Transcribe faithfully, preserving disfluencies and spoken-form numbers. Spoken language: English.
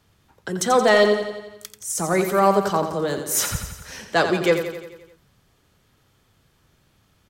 Until then, sorry for all the compliments that we give